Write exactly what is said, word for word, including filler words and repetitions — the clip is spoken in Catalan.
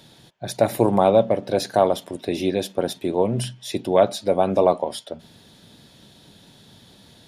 Està formada per tres cales protegides per espigons situats davant de la costa.